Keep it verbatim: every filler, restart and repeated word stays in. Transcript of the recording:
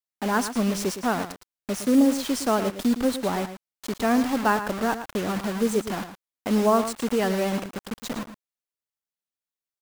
and as for Missus Hurt, as soon as she saw the keeper's wife, she turned her back abruptly on her visitor and walked to the other end of the kitchen.